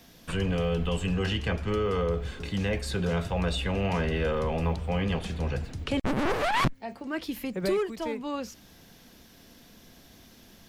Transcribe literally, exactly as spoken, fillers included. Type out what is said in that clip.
Une, dans une logique un peu euh, Kleenex de l'information et euh, on en prend une et ensuite on jette. Quel... Akuma qui fait eh ben, tout écoutez... le temps boss.